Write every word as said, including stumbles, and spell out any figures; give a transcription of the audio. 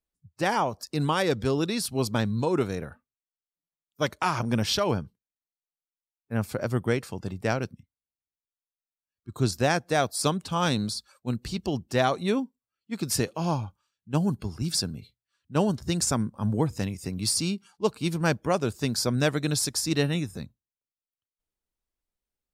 doubt in my abilities was my motivator. Like, ah, I'm going to show him. And I'm forever grateful that he doubted me. Because that doubt, sometimes when people doubt you, you can say, oh, no one believes in me. No one thinks I'm I'm worth anything. You see, look, even my brother thinks I'm never going to succeed at anything.